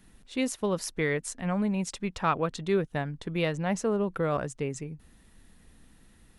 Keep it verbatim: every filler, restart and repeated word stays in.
She is full of spirits and only needs to be taught what to do with them to be as nice a little girl as Daisy.